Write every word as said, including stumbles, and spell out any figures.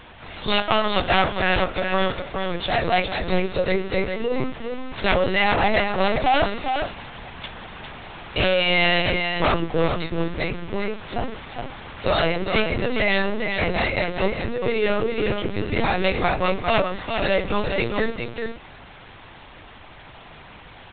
Well, I don't know if I don't know the phone and try to like me, so they they so now I have one cup, and I'm going to make one cup. So I am taking them down, and I am making the video, video, you see how I make my one cup, but I don't think